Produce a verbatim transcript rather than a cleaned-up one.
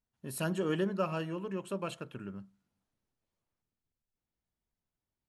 E, sence öyle mi daha iyi olur yoksa başka türlü mü?